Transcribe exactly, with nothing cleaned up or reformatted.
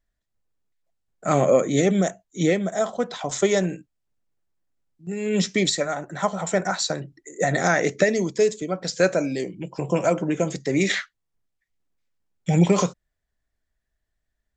اه اه يا اما يا اما اخد حرفيا، مش بيبسي، يعني انا هاخد حرفيا احسن. يعني اه الثاني والثالث في مركز ثلاثه اللي ممكن يكون ارجو كان في التاريخ، ممكن ياخد.